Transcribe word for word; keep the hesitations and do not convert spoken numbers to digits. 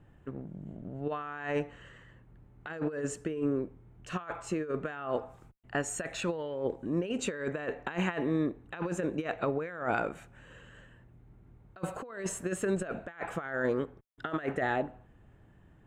why I was being talked to about a sexual nature that I hadn't, I wasn't yet aware of. Of course, this ends up backfiring on my dad.